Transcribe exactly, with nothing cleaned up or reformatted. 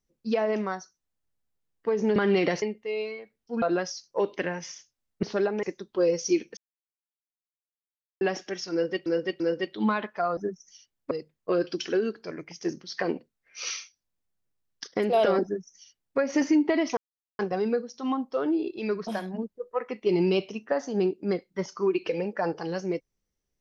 y además, pues no hay manera de publicar las otras, no solamente tú puedes ir a las personas de, de, de tu marca o de, o de tu producto, lo que estés buscando. Claro. Entonces, pues es interesante. A mí me gustó un montón y, y me gustan mucho porque tiene métricas y me, me descubrí que me encantan las métricas.